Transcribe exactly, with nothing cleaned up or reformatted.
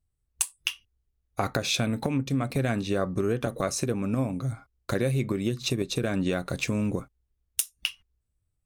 Akashushani k'omutima k'erangi ya bururu etakwatsire munonga kari ahaiguru y'ekicebe ky'erangi ya kacungwa.